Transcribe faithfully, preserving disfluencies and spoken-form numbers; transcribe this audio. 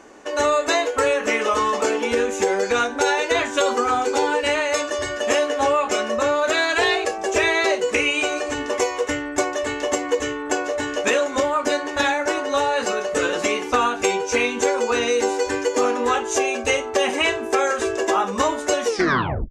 Though been pretty long, but you sure got my initials wrong. My name is Morgan, but it ain't J P. Bill Morgan married Liza cause he thought he'd change her ways, but what she did to him first, I'm most assured.